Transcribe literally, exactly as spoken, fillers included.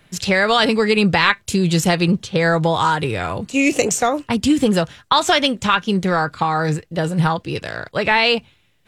It's terrible. I think we're getting back to just having terrible audio. Do you think so? I do think so. Also, I think talking through our cars doesn't help either. Like, I